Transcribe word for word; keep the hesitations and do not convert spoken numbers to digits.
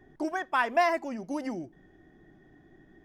กูไม่ไปแม่ให้กูอยู่กูอยู่